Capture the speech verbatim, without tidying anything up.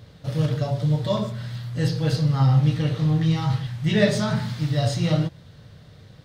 El automotor es pues una microeconomía diversa y de así al